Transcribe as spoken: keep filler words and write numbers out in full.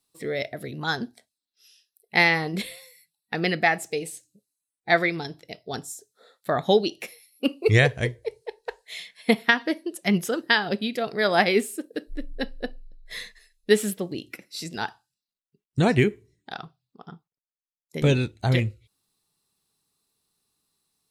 through it every month. And I'm in a bad space every month at once for a whole week. Yeah. I... It happens. And somehow you don't realize this is the week. She's not. No, I do. Oh, well. But you, I mean,